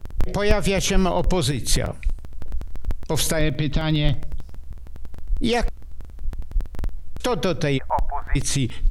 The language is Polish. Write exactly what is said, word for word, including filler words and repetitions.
pojawia się opozycja. Powstaje pytanie, jak kto do tej opozycji